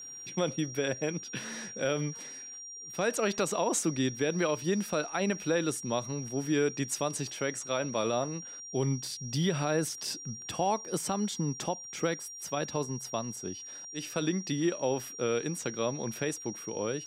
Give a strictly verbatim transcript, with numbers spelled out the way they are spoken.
Die Band. Ähm, falls euch das auch so geht, werden wir auf jeden Fall eine Playlist machen, wo wir die zwanzig Tracks reinballern. Und die heißt Talk Assumption Top Tracks zwanzig zwanzig. Ich verlinke die auf äh, Instagram und Facebook für euch.